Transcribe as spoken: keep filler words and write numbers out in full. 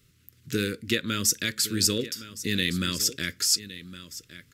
the getMouseX result in a MouseX